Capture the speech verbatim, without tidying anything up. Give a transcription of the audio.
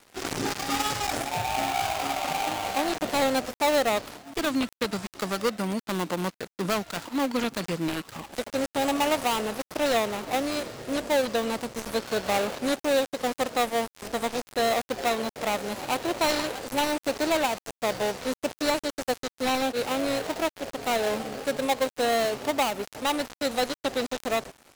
Kierownik środowiskowego domu samopomocy w Suwałkach, Małgorzata Wierniejko. Dziewczyny są namalowane, wystrojone. Oni nie pójdą na taki zwykły bal. Nie czują się komfortowo w towarzystwie osób pełnosprawnych. A tutaj znają się tyle lat ze sobą, więc te przyjaźnie się zacieśniają i oni po prostu czekają, kiedy mogą się pobawić. Mamy dzisiaj dwadzieścia pięć ośrodków.